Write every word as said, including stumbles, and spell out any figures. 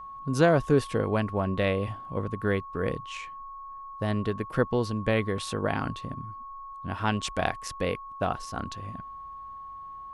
When Zarathustra went one day over the great bridge, then did the cripples and beggars surround him, and a hunchback spake thus unto him.